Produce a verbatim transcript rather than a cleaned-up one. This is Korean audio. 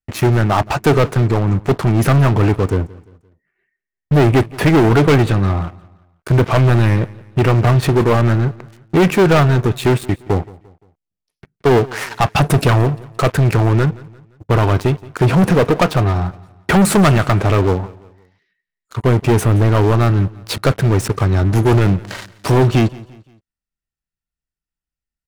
지으면 아파트 같은 경우는 보통 이, 삼 년 걸리거든. 근데 이게 되게 오래 걸리잖아. 근데 반면에 이런 방식으로 하면은 일주일 안에도 지을 수 있고, 또 아파트 경우 같은 경우는 뭐라고 하지? 그 형태가 똑같잖아. 평수만 약간 다르고, 그거에 비해서 내가 원하는 집 같은 거 있을 거 아니야. 누구는 부엌이